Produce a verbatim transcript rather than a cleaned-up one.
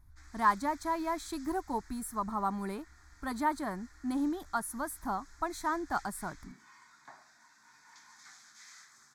राजाच्या या शीघ्रकोपी स्वभावामुळे प्रजाजन नेहमी अस्वस्थ पण शांत असत.